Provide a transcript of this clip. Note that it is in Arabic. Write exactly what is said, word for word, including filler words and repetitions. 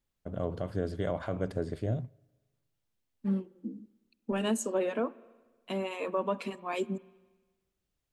او بتعرفي تعزفيها او حابه تعزفيها؟ مم. وأنا صغيرة، آه بابا كان وعدني